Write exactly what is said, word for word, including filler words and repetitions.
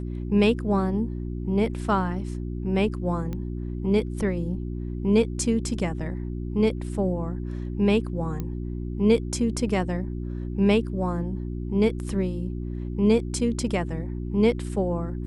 make one, knit five, make one, knit three, knit two together, knit four, make one, knit two together, make one, knit three, knit two together, knit four,